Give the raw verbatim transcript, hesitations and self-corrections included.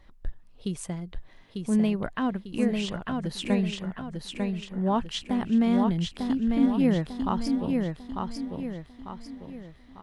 he said, he when said, they were out of earshot of the stranger, of the stranger, watch that man and keep him here if possible, here if possible, here if possible.